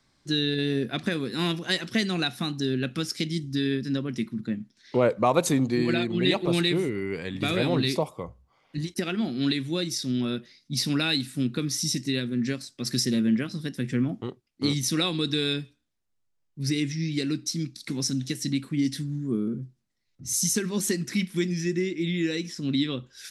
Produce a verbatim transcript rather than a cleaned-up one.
De... Après, ouais. non, après, non, la fin de la post-crédit de Thunderbolt est cool quand même. Ouais, bah en fait, c'est une des voilà, meilleures les, parce les... qu'elle lit bah ouais, vraiment l'histoire, les... quoi. Littéralement, on les voit, ils sont, euh, ils sont là, ils font comme si c'était les Avengers, parce que c'est les Avengers en fait, factuellement. Mmh, mmh. Et ils sont là en mode, euh, vous avez vu, il y a l'autre team qui commence à nous casser les couilles et tout. Euh, si seulement Sentry pouvait nous aider, et lui il est là avec son livre.